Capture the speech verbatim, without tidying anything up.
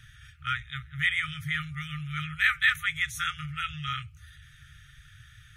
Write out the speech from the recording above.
uh, a video of him growing well. Definitely get something, a little uh,